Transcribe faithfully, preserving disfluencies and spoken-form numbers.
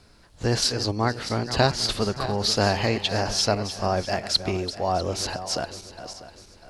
This is a microphone test for the Corsair H S seven five X B wireless headset.